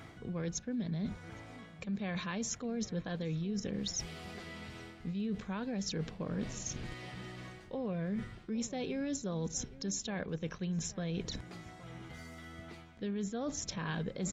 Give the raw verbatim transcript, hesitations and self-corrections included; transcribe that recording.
words per minute, compare high scores with other users, view progress reports, or reset your results to start with a clean slate. The Results tab is